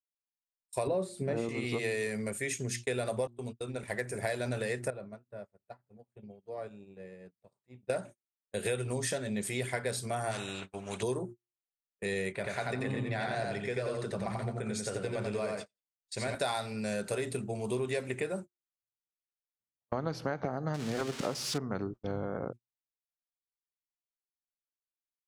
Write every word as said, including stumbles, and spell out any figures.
خلاص ايوه ماشي. بالظبط. آه، مفيش مشكلة. أنا برضو من ضمن الحاجات الحقيقة اللي أنا لقيتها لما أنت فتحت ممكن موضوع ال- التخطيط ده، غير نوشن، إن في حاجة اسمها البومودورو. آه، كان حد كلمني عنها قبل كده، قلت طب ما احنا ممكن نستخدمها دلوقتي. سمعت عن طريقة البومودورو دي قبل كده؟ وانا سمعت عنها ان هي بتقسم ال-